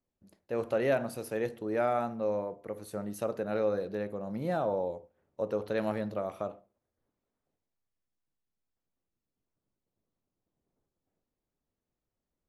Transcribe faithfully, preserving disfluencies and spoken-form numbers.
¿Te gustaría, no sé, seguir estudiando, profesionalizarte en algo de, de la economía o, o te gustaría más bien trabajar?